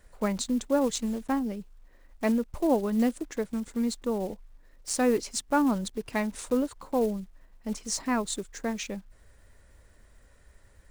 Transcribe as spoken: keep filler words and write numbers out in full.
went and dwelt in the valley, and the poor were never driven from his door, so that his barns became full of corn, and his house of treasure.